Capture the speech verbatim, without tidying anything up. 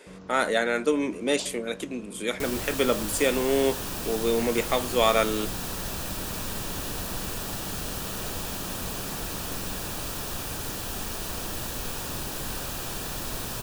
ع يعني عندهم ماشي أكيد إحنا بنحب لابولسيا نو وب وهُم بيحافظوا على ال